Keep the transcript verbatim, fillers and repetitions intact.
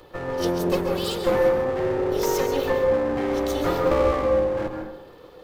生きてほしい。